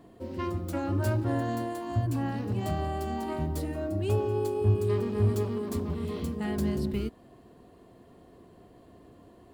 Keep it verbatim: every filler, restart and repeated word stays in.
From a man I've yet to meet, I must be